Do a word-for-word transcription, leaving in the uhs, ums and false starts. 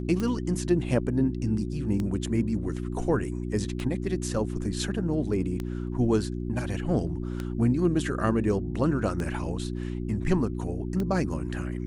A little incident happened in the evening which may be worth recording, as it connected itself with a certain old lady who was not at home when you and Mister Armadale blundered on that house in Pimlico in the bygone time.